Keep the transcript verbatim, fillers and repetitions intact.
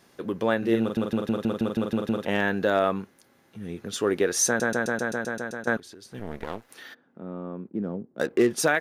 it would blend in with, and um, you know, you can sort of get a sense. There we go. Um, you know, it's actually